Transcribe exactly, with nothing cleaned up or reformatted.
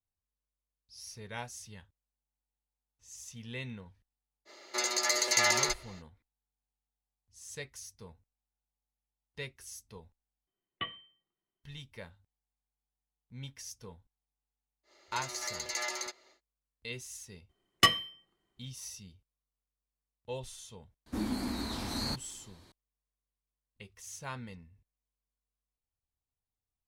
Ceracia, sileno, xilófono, sexto, texto, plica, mixto, asa, ese, isi, oso, uso, examen.